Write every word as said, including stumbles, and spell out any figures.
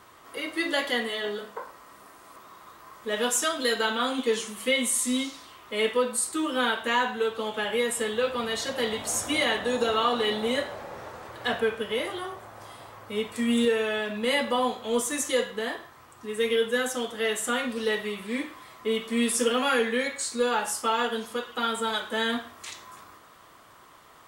et puis de la cannelle. La version de lait d'amande que je vous fais ici n'est pas du tout rentable là, comparée à celle-là qu'on achète à l'épicerie à deux dollars le litre, à peu près. Là. Et puis, euh, mais bon, on sait ce qu'il y a dedans. Les ingrédients sont très simples, vous l'avez vu. Et puis, c'est vraiment un luxe là, à se faire une fois de temps en temps.